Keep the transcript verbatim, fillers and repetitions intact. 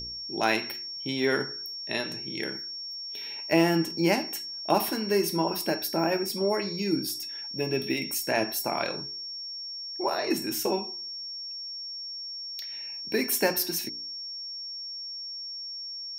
like here and here. And yet, often the small step style is more used than the big step style. Why is this so? Big step specific